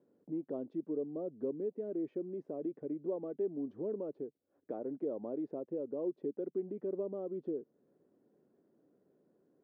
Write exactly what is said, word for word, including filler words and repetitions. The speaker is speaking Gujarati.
ની કાંચીપુરમમાં ગમે ત્યાં રેશમની સાડી ખરીદવા માટે મૂંઝવણમાં છે, કારણ કે અમારી સાથે અગાઉ છેતરપિંડી કરવામાં આવી છે.